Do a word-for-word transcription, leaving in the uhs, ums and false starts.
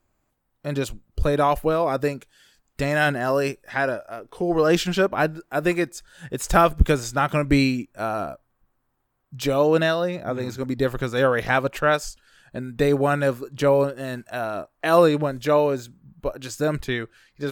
and just played off well. I think Dana and Ellie had a, a cool relationship. I, I think it's it's tough because it's not going to be uh, Joe and Ellie. I think mm-hmm. it's going to be different because they already have a trust. And day one of Joe and uh, Ellie, when Joe is just them two, he just